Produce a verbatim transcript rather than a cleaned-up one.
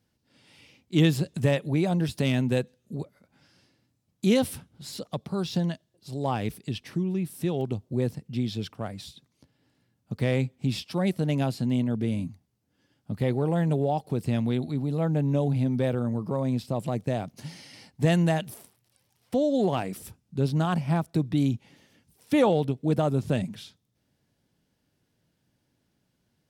is that we understand that if a person's life is truly filled with Jesus Christ, okay, he's strengthening us in the inner being. Okay, we're learning to walk with him. We, we, we learn to know him better, and we're growing and stuff like that. Then that full life does not have to be filled with other things.